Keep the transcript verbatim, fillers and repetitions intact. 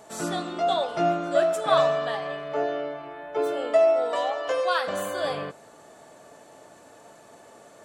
生动和壮美。祖国万岁！